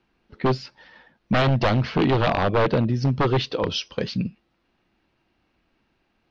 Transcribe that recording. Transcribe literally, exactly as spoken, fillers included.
Höpkes meinen Dank für ihre Arbeit an diesem Bericht aussprechen.